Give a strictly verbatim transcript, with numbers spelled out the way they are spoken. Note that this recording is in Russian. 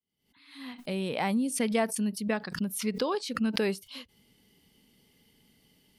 И они садятся на тебя как на цветочек, ну то есть